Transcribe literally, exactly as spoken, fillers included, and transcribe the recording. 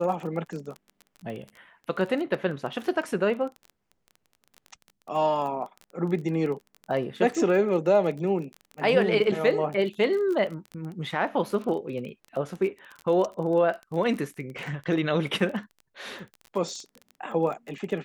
بصراحه في المركز ده. ايوه فكرتني انت فيلم صح، شفت تاكسي درايفر؟ اه روبرت دينيرو. ايوه تاكسي شفته. درايفر ده مجنون ايوه مجنون ال- اي الفيلم والله. الفيلم م- مش عارف اوصفه، يعني اوصفه إيه. هو هو هو انترستنج خلينا اقول كده. بص هو الفكره